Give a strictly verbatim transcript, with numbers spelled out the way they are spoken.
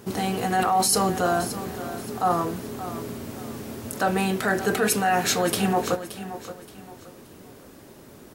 thing, and then also the um, the main per the person that actually came up with came up with